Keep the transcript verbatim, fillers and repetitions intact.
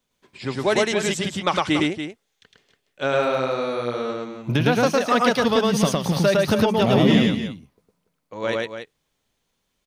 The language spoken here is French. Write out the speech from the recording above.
Je, je vois, vois les deux équipes marquées. Euh... Déjà, Déjà, ça, c'est un virgule quatre-vingt-dix. Je trouve ça extrêmement bien. Oui. Ouais, ouais.